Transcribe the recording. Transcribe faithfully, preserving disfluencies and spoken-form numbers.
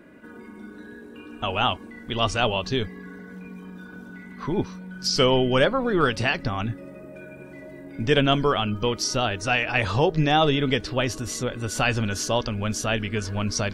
Oh wow, we lost that wall too. Whew. So whatever we were attacked on did a number on both sides. I, I hope now that you don't get twice the, the size of an assault on one side because one side